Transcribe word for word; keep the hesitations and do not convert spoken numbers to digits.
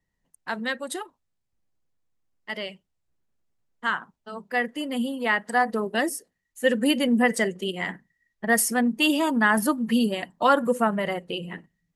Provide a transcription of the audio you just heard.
अब मैं पूछूं। अरे हाँ, तो करती नहीं यात्रा दो गज, फिर भी दिन भर चलती है। रसवंती है, नाजुक भी है, और गुफा में रहती है।